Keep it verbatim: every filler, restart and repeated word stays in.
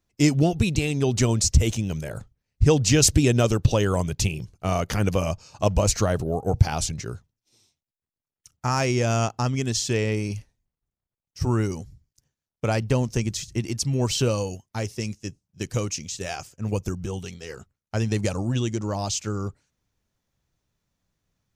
it won't be Daniel Jones taking him there. He'll just be another player on the team, uh, kind of a, a bus driver or, or passenger. I uh, I'm gonna say true, but I don't think it's it, it's more so. I think that the coaching staff and what they're building there. I think they've got a really good roster.